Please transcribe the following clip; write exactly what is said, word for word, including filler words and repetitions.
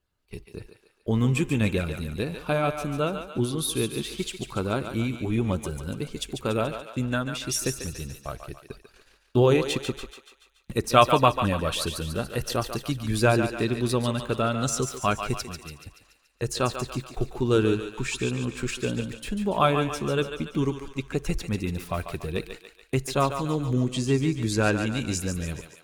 onuncu güne geldiğinde hayatında uzun süredir hiç bu kadar iyi uyumadığını ve hiç bu kadar dinlenmiş hissetmediğini fark etti. Doğaya çıkıp etrafa bakmaya başladığında etraftaki güzellikleri bu zamana kadar nasıl fark etmediğini, etraftaki kokuları, kuşların uçuşlarını, bütün bu ayrıntılara bir durup dikkat etmediğini fark ederek etrafın o mucizevi güzelliğini izlemeye